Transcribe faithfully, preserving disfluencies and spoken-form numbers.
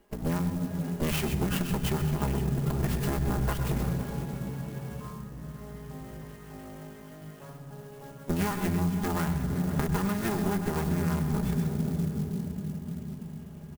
Сейчас больше подчеркивали бесцветную картину. Я не успеваю, это надел в оперу не работает.